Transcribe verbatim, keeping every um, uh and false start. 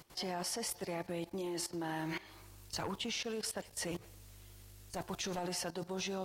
a sestry, aby dnes sme sa utišili v srdci, započúvali sa do Božieho